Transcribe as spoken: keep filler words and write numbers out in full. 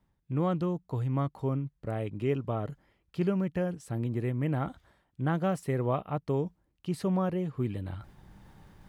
ᱱᱚᱣᱟ ᱫᱚ ᱠᱳᱦᱤᱢᱟ ᱠᱷᱚᱱ ᱯᱨᱟᱭ ᱜᱮᱞ ᱵᱟᱨ ᱠᱤᱞᱳᱢᱤᱴᱟᱨ ᱥᱟᱹᱜᱤᱧ ᱨᱮ ᱢᱮᱱᱟᱜ ᱱᱟᱜᱟ ᱥᱮᱨᱣᱟ ᱟᱛᱳ ᱠᱤᱥᱟᱢᱟ ᱨᱮ ᱦᱩᱭ ᱞᱮᱱᱟ ᱾